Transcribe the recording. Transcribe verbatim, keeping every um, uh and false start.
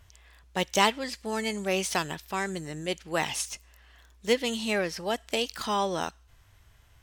But Dad was born and raised on a farm in the Midwest. Living here is what they call luck.